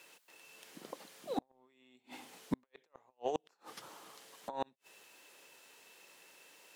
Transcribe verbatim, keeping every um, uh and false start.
we better hold on